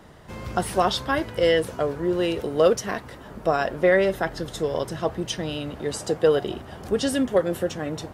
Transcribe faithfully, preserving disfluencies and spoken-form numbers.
A slush pipe is a really low-tech but very effective tool to help you train your stability, which is important for trying to